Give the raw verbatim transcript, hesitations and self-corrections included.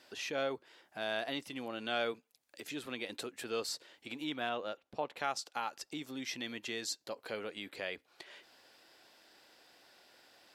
the show, uh, anything you want to know. If you just want to get in touch with us, you can email at podcast at evolution images dot co dot uk.